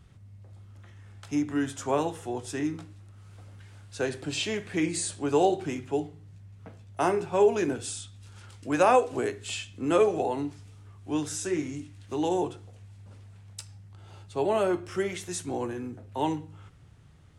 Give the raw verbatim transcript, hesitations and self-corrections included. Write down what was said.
Hebrews twelve fourteen says, pursue peace with all people and holiness, without which no one will see the Lord. So I want to preach this morning on